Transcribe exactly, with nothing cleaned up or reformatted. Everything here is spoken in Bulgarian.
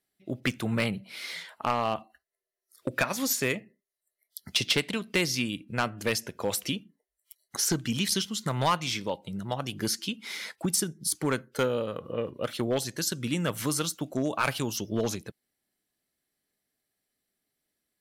опитомени. А, оказва се, че четири от тези над двеста кости са били всъщност на млади животни, на млади гъски, които са, според а, а, археолозите са били на възраст около археозоолозите.